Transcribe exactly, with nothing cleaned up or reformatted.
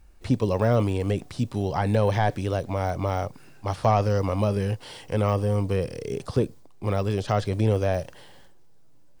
people around me and make people I know happy, like my my my father, my mother, and all them. But it clicked when I lived in Childish Gambino that